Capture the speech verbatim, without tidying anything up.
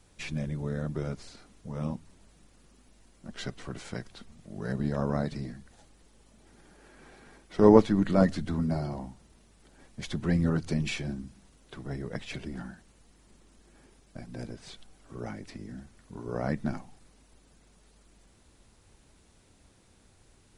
anywhere, but, well, except for the fact where we are right here. So what we would like to do now is to bring your attention to where you actually are. And that is right here, right now.